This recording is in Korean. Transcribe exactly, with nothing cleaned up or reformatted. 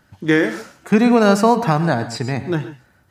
네. 그리고 나서 다음날 아침에 네.